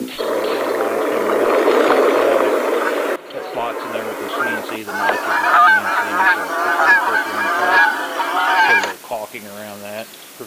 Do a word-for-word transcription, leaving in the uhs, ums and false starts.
Cut slots in there with the C N C, the notches with the C N C, so put some pressure on the top, put a little caulking around that.